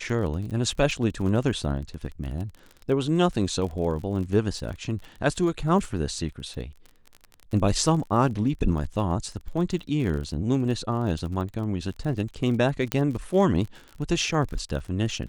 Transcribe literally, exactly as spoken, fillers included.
Surely, and especially to another scientific man, there was nothing so horrible in vivisection as to account for this secrecy. And by some odd leap in my thoughts, the pointed ears and luminous eyes of Montgomery's attendant came back again before me with the sharpest definition.